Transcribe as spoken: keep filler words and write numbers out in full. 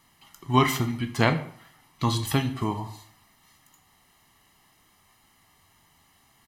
Wolfenbüttel, dans une famille pauvre.